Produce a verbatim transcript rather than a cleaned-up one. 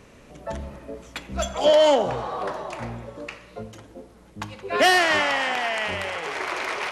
Oh! Yay!